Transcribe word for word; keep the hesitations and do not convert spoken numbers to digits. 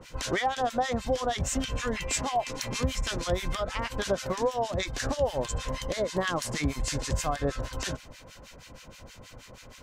Rihanna may have worn a see-through top recently, but after the furore it caused, it now seems she's decided to